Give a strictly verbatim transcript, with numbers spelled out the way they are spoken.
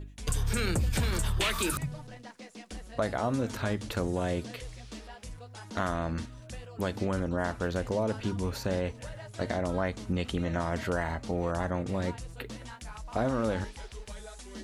Like, I'm the type to like, um, like women rappers. Like, a lot of people say, like, I don't like Nicki Minaj rap, or I don't like, I haven't really heard